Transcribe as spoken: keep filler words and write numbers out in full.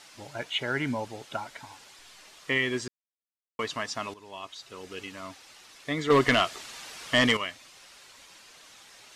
at charity mobile dot com. Hey, this is voice might sound a little off still, but you know, things are looking up. Anyway.